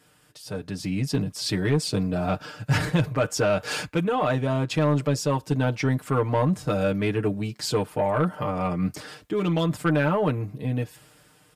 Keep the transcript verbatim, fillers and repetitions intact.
it's a disease and it's serious. And uh, but uh, but no, I uh, challenged myself to not drink for a month. Uh, made it a week so far. Um, doing a month for now, and and if